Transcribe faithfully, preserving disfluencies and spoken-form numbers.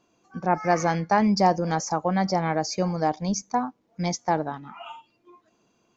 Representant ja d'una segona generació modernista, més tardana.